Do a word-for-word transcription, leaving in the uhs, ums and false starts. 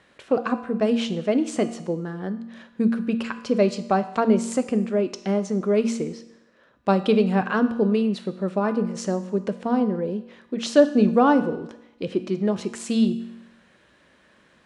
full approbation of any sensible man who could be captivated by Fanny's second-rate airs and graces, by giving her ample means for providing herself with the finery which certainly rivalled, if it did not exceed,